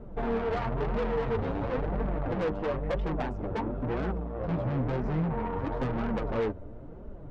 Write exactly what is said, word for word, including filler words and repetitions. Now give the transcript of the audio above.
Catching basketball. Yeah. Keeps me busy. Keeps my mind up.